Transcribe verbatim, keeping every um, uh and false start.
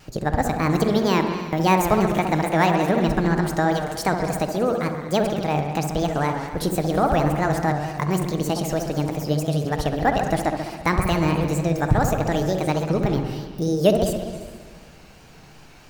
Какие-то вопросы? А, но тем не менее, я вспомнил, как когда мы разговаривали с другом, я вспомнил о том, что я читал какую-то статью от девушки, которая, кажется, приехала учиться в Европу, и она сказала, что одно из таких бесящих свойств студентов и студенческой жизни вообще в Европе, это то, что там постоянно люди задают вопросы, которые ей казались глупыми, и ее это бесит.